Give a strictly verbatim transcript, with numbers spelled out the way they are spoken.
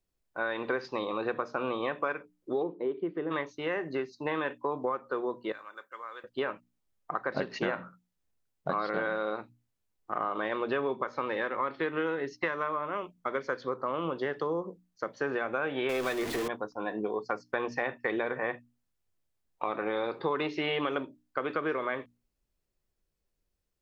Interest नहीं है, मुझे पसंद नहीं है। पर वो एक ही फिल्म ऐसी है जिसने मेरे को बहुत वो किया, मतलब प्रभावित किया, आकर्षित अच्छा। किया। और अच्छा। अ, हाँ, मैं मुझे वो पसंद है यार। और फिर इसके अलावा ना, अगर सच बताऊं, मुझे तो सबसे ज्यादा ये वाली फिल्में पसंद है जो सस्पेंस है, थ्रिलर है, और थोड़ी सी मतलब कभी कभी रोमांटिक।